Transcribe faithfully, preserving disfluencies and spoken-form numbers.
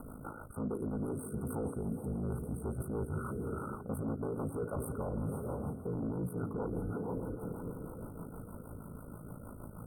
van de Indonesische bevolking in negentien zesenveertig om van het Nederlands werk af te komen en mee te komen.